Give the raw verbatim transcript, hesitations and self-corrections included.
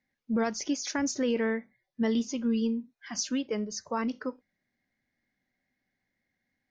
Brodsky's translator, Melissa Green, has written The Squanicook